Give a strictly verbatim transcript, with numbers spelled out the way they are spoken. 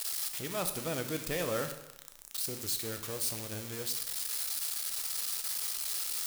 He must have been a good tailor, said the Scarecrow, somewhat envious.